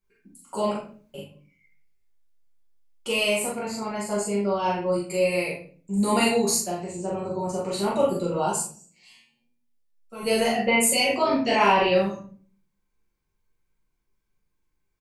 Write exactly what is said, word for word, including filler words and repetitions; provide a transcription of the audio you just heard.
Como que esa persona está haciendo algo y que no me gusta que estés hablando con esa persona porque tú lo haces. Porque de, de ser contrario,